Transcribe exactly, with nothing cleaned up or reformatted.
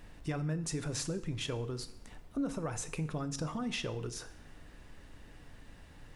The alimentive has sloping shoulders, and the thoracic inclines to high shoulders.